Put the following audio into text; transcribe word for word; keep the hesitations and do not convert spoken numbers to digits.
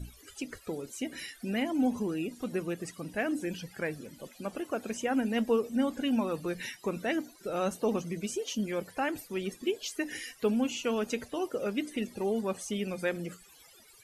в тіктоці не могли подивитись контент з інших країн. Тобто, наприклад, росіяни не, бо, не отримали би контент з того ж бі бі сі чи Нью-Йорк Таймс в своїй стрічці, тому що TikTok відфільтровував всі іноземні